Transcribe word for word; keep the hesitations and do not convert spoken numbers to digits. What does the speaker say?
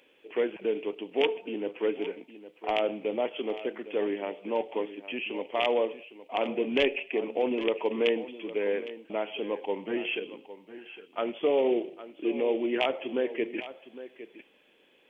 president or to vote in a president. And the National Secretary has no constitutional powers, and the N E C can only recommend to the National Convention. And so, you know, we had to make a decision